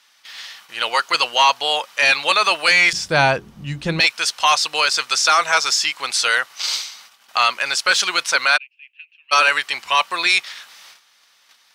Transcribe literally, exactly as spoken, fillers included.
You know, work with a wobble. And one of the ways that you can make this possible is if the sound has a sequencer, um, and especially with Cymatics, they tend to route everything properly.